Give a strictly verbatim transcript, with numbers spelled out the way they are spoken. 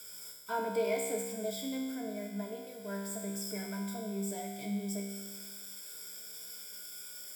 Amadeus has commissioned and premiered many new works of experimental music and music